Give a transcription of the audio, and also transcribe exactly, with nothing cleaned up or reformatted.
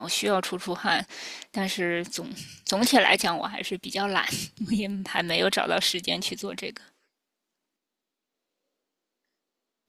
需要出出汗，但是总总体来讲我还是比较懒，我也还没有找到时间去做这个。